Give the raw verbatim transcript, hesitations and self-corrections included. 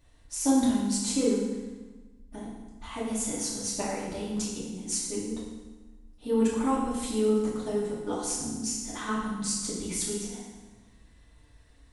Sometimes, too, but Pegasus was very dainty in his food, he would crop a few of the clover blossoms that happened to be sweet